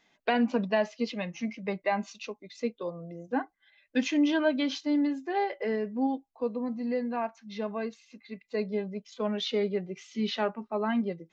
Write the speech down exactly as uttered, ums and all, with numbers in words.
Ben tabii ders geçemedim çünkü beklentisi çok yüksekti onun bizden. Üçüncü yıla geçtiğimizde e, bu kodlama dillerinde artık JavaScript'e girdik, sonra şeye girdik, C Sharp'a falan girdik.